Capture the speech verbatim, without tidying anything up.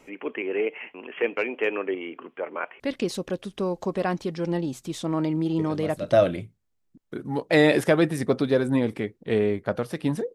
di potere sempre all'interno dei gruppi armati. Perché soprattutto cooperanti e giornalisti sono nel mirino dei rapiti? Eh, Scarbetti, si cuánto ya eres nivel qué? Eh, ¿catorce, quince?